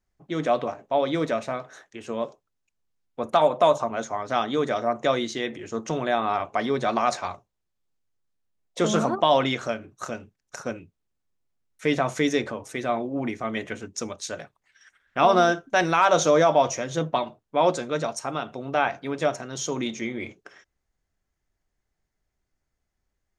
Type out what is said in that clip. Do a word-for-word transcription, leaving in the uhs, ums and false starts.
右脚短，把我右脚上，比如说我倒倒躺在床上，右脚上吊一些，比如说重量啊，把右脚拉长，就是很暴力，很很很非常 physical， 非常物理方面就是这么治疗。然后呢，在你拉的时候要把我全身绑，把我整个脚缠满绷带，因为这样才能受力均匀。